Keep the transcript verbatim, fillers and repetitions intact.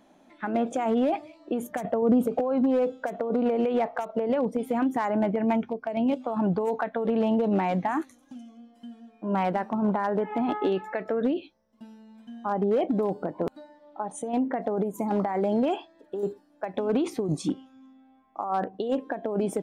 हमें चाहिए इस कटोरी से, कोई भी एक कटोरी ले ले या कप ले ले, उसी से हम सारे मेजरमेंट को करेंगे। तो हम दो कटोरी लेंगे मैदा, मैदा को हम डाल देते हैं एक कटोरी और ये दो कटोरी, और सेम कटोरी से हम डालेंगे एक कटोरी सूजी, और एक कटोरी से